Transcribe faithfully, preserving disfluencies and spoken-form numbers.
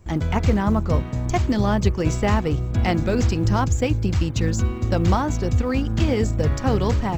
An economical, technologically savvy, and boasting top safety features, the Mazda three is the total package.